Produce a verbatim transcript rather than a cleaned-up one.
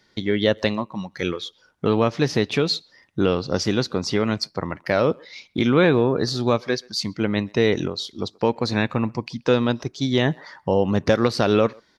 y yo ya tengo como que los, los waffles hechos, los, así los consigo en el supermercado, y luego esos waffles pues simplemente los, los puedo cocinar con un poquito de mantequilla o meterlos al horno